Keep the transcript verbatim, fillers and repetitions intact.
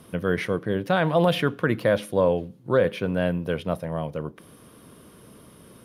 in a very short period of time, unless you're pretty cash flow rich, and then there's nothing wrong with every